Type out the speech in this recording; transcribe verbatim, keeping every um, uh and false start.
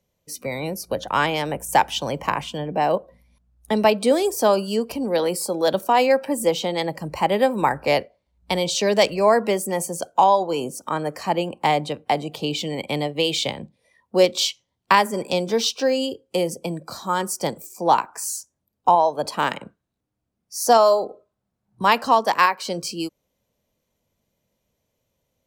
experience, which I am exceptionally passionate about. And by doing so, you can really solidify your position in a competitive market and ensure that your business is always on the cutting edge of education and innovation, which as an industry is in constant flux all the time. So my call to action to you,